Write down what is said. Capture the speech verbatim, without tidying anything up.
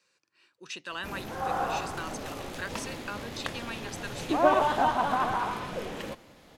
Učitelé mají šestnáctiletou praxi a ve třídě mají na starosti